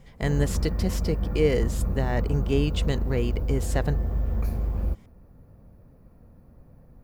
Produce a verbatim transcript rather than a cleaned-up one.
And the statistic is that engagement rate is seven